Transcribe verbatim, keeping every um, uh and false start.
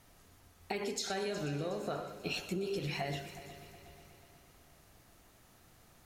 Aki txayab luḍ, iḥettem-ik lḥal.